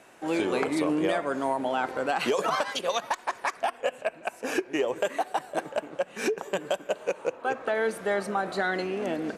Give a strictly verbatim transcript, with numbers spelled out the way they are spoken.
Absolutely. You're so, yeah. never normal after that. But there's there's my journey, and